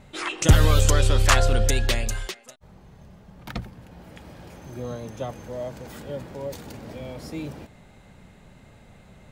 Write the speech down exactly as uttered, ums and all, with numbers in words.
Drive Rolls Royce real fast with a big bang. Getting ready to drop her off at the airport. Y'all see.